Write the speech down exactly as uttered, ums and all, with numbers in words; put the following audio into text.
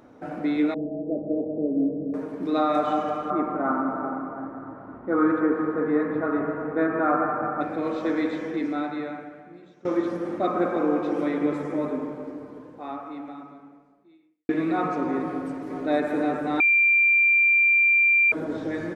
Bílom apostoli Blaž i Franca. Evo se vjenčali Bernard Atošević i Marija Mišković, pa preporučimo i Gospodu. A imamo i jednu napovjed da je se na znanje